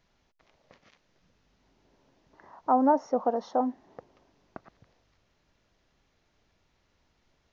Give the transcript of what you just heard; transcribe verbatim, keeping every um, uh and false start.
а у нас все хорошо